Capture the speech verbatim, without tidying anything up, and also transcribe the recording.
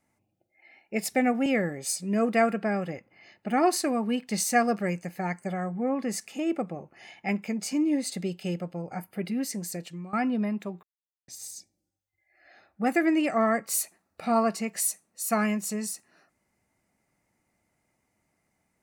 It's been a week, years, no doubt about it, but also a week to celebrate the fact that our world is capable and continues to be capable of producing such monumental greatness. Whether in the arts, politics, sciences,